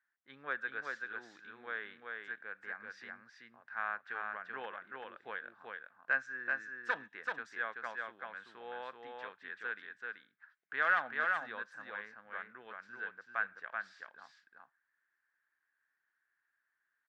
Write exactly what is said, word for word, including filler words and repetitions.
因为这个食物，因为这个良心，它就软弱了，弱了，会了，会了。但是，但是重点就是要告诉我们说，第九节这里，这里不要让我们的自由成为软弱之人的绊脚石啊。